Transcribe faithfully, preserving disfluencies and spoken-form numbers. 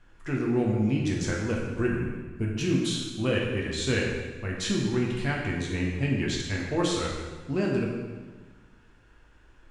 After the Roman legions had left Britain, the Jutes, led, it is said, by two great captains named Hengist and Horsa, landed